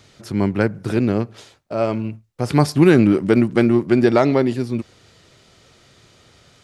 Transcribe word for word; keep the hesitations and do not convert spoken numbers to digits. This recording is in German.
Also man bleibt drinne. Ähm, was machst du denn, wenn du, wenn du, wenn dir langweilig ist und